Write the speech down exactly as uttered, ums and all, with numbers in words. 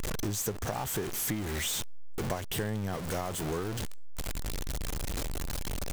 is the prophet fears that by carrying out God's word,